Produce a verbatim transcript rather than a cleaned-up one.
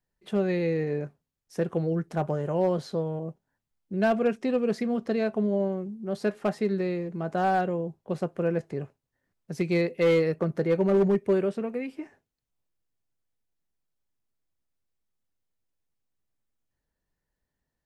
hecho de ser como ultra poderoso, nada por el estilo, pero sí me gustaría como no ser fácil de matar o cosas por el estilo. Así que eh, contaría como algo muy poderoso lo que dije.